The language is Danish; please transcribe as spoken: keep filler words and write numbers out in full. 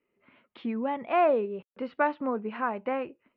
Q and A. Det spørgsmål, vi har i dag,